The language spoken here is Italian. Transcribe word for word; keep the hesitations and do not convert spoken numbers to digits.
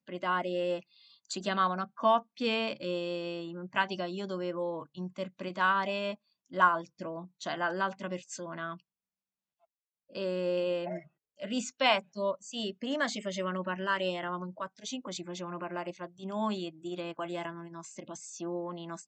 interpretare, ci chiamavano a coppie e in pratica io dovevo interpretare l'altro, cioè la- l'altra persona. E rispetto, sì, prima ci facevano parlare, eravamo in quattro cinque, ci facevano parlare fra di noi e dire quali erano le nostre passioni, i nostri